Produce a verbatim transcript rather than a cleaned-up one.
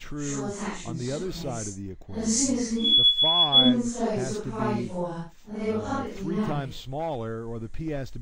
true on the other side of the equation. The five has to be uh, three times smaller, or the p has to be